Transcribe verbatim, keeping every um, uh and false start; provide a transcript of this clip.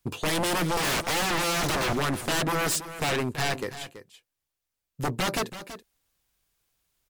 The Playmate of War, all rolled into one fabulous fighting package. The Bucket